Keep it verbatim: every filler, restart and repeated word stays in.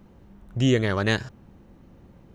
ดียังไงวะเนี่ย